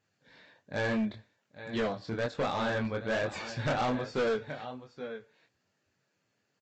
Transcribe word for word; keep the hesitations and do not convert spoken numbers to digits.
And, and yeah, so that's where I am with that. So I'm also, I'm also